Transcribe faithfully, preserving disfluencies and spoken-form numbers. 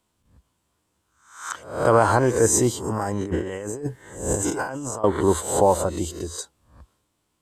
Dabei handelt es sich um ein Gebläse, das die Ansaugluft vorverdichtet.